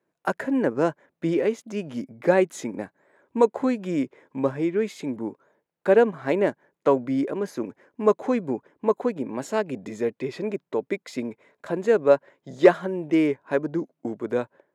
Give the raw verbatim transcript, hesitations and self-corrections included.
ꯑꯈꯟꯅꯕ P H ꯗꯤ.ꯒꯤ ꯒꯥꯏꯗꯁꯤꯡꯅ ꯃꯈꯣꯏꯒꯤ ꯃꯍꯩꯔꯣꯏꯁꯤꯡꯕꯨ ꯀꯔꯝ ꯍꯥꯏꯅ ꯇꯧꯕꯤ ꯑꯃꯁꯨꯡ ꯃꯈꯣꯏꯕꯨ ꯃꯈꯣꯏꯒꯤ ꯃꯁꯥꯒꯤ ꯗꯤꯖꯔꯇꯦꯁꯟꯒꯤ ꯇꯣꯄꯤꯛꯁꯤꯡ ꯈꯟꯖꯕ ꯌꯥꯍꯟꯗꯦ ꯍꯥꯏꯕꯗꯨ ꯎꯕꯗ